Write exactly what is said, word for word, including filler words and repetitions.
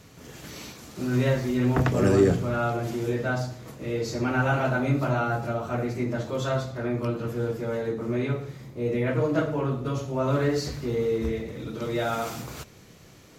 Buenos días, Guillermo. Buenos días. Para Blanquivioletas. Eh, semana larga también para trabajar distintas cosas, también con el trofeo de Ciudad Valladolid por medio. Eh, te quería preguntar por dos jugadores que el otro día